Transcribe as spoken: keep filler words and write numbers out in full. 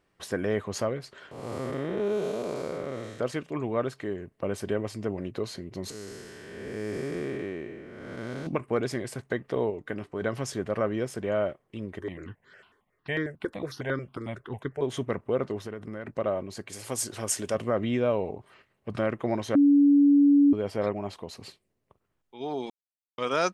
esté lejos, ¿sabes? Dar ciertos lugares que parecerían bastante bonitos, entonces superpoderes en este aspecto que nos podrían facilitar la vida sería increíble. ¿Qué, qué te gustaría tener, o qué po- superpoder te gustaría tener para, no sé, quizás faci- facilitar la vida o, o tener como, no sé, de hacer algunas cosas? Uh, ¿verdad?